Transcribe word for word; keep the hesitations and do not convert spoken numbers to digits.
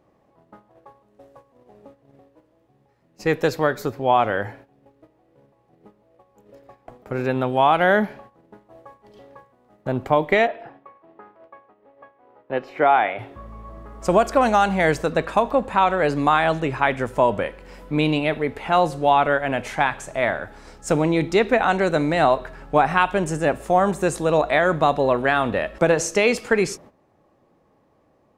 See if this works with water. Put it in the water, then poke it, and it's dry. So what's going on here is that the cocoa powder is mildly hydrophobic, meaning it repels water and attracts air. So when you dip it under the milk, what happens is it forms this little air bubble around it, but it stays pretty